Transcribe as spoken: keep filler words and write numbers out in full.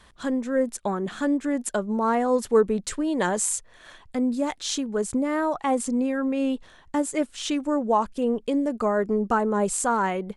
Hundreds on hundreds of miles were between us, and yet she was now as near me as if she were walking in the garden by my side.